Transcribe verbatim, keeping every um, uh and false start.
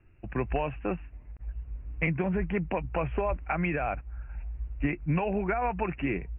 propuestas. Entonces, ¿qué pasó a mirar? Que no jugaba, ¿por qué?